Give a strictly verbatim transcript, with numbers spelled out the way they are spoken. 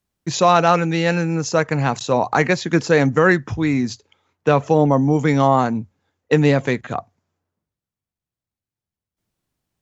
We saw it out in the end in the second half. So I guess you could say I'm very pleased that Fulham are moving on in the F A Cup.